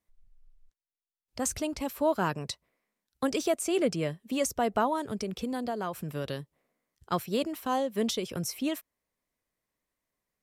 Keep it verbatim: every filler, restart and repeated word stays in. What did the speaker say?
Das klingt hervorragend. Und ich erzähle dir, wie es bei Bauern und den Kindern da laufen würde. Auf jeden Fall wünsche ich uns viel